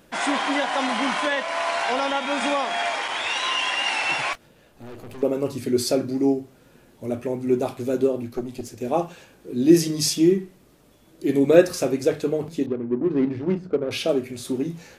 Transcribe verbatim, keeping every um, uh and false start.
Soutenir comme vous le faites, on en a besoin. Quand on voit maintenant qu'il fait le sale boulot, en l'appelant le Dark Vador du comique, et cetera, les initiés et nos maîtres savent exactement qui est Jamel Debbouze et ils jouissent comme un chat avec une souris